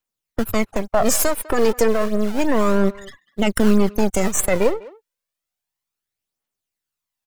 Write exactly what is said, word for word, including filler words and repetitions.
En fait. Mais sauf qu'on était dans une ville où la communauté était installée.